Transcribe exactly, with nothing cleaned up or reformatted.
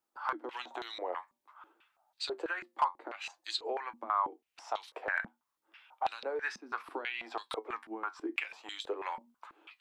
Hope everyone's doing well. So today's podcast is all about self-care. And I know this is a phrase or a couple of words that gets used a lot.